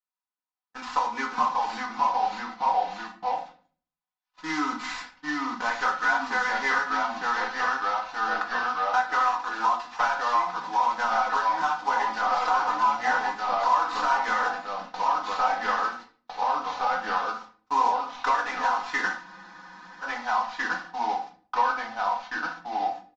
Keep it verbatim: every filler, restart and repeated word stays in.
New new pump, new pump, new pump, new pump. Huge, huge backyard grass area here, grass area here, grass area here. Backyard offers lots of fat offers long down a brick pathway down a side along here. Large side yard, large side yard, large side yard. Little gardening house here. Gardening house here. Little gardening house here. Little